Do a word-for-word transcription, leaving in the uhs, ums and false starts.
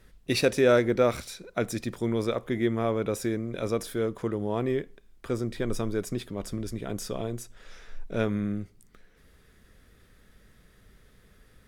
Ich hätte ja gedacht, als ich die Prognose abgegeben habe, dass sie einen Ersatz für Kolo Muani präsentieren. Das haben sie jetzt nicht gemacht, zumindest nicht eins zu eins. Ähm,